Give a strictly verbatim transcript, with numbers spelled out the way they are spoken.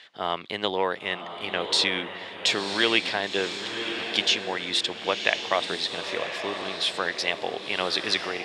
um, in the lower end, you know, to to really kind of get you more used to what that cross brace is going to feel like. Fluid wings, for example, you know, is, is a great